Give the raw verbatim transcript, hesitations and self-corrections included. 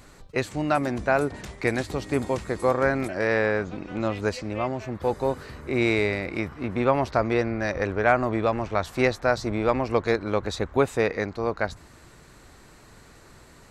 Es fundamental que en estos tiempos que corren eh, nos desinhibamos un poco y, y, y vivamos también el verano, vivamos las fiestas y vivamos lo que, lo que se cuece en todo Castilla.